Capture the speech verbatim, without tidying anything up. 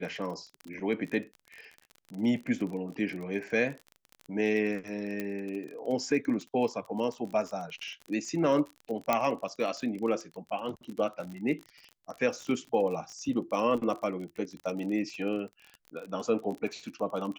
la chance. J'aurais peut-être mis plus de volonté, je l'aurais fait. Mais on sait que le sport, ça commence au bas âge. Et sinon, ton parent, parce qu'à ce niveau-là, c'est ton parent qui doit t'amener à faire ce sport-là. Si le parent n'a pas le réflexe de t'amener sur un, dans un complexe, tu vois, par exemple,